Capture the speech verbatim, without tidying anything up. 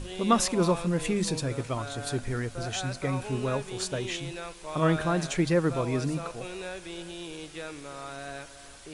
but musculars often refuse to take advantage of superior positions gained through wealth or station, and are inclined to treat everybody as an equal.